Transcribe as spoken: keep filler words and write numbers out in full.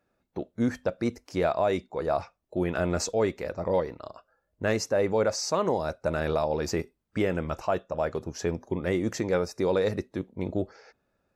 yhtä pitkiä aikoja kuin ns. Oikeata roinaa. Näistä ei voida sanoa, että näillä olisi pienemmät haittavaikutukset, kun ei yksinkertaisesti ole ehditty niin kuin